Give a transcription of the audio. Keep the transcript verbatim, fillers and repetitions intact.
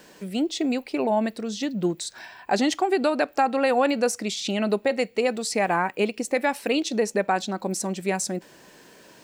vinte mil quilômetros de dutos. A gente convidou o deputado Leônidas Cristino, do P D T do Ceará, ele que esteve à frente desse debate na Comissão de Viação.